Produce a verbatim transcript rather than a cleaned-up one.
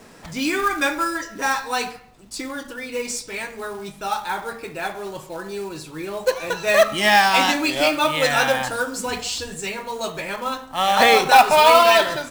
Do you remember that, like, two or three day span where we thought Abracadabra Lafornia was real, and then yeah, and then we yep, came up yeah. with other terms like Shazam Alabama. Uh, hey, that was way better.